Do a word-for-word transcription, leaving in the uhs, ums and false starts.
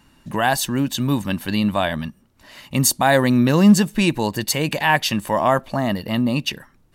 grassroots movement for the environment, inspiring millions of people to take action for our planet and nature.